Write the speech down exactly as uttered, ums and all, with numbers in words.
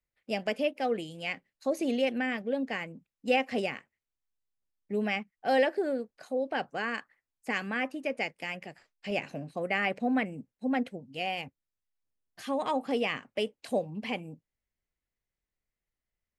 อย่างประเทศเกาหลีเงี้ยเขาซีเรียสมากเรื่องการแยกขยะรู้ไหมเออแล้วคือเขาแบบว่าสามารถที่จะจัดการกับขยะของเขาได้เพราะมันเพราะมันถูกแยกเขาเอาขยะไปถมแผ่น